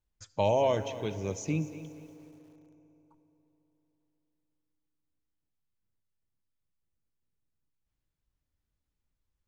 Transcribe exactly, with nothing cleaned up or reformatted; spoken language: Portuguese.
esporte, coisas assim?